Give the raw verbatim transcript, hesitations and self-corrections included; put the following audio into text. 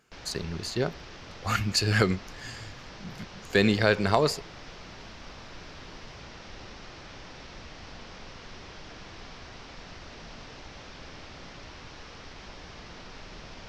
sehen, wisst ihr? Und, ähm, wenn ich halt ein Haus